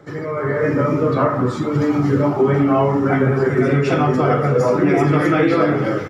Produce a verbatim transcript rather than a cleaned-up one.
In terms of not misusing, you know, going out and there is a restriction also happens.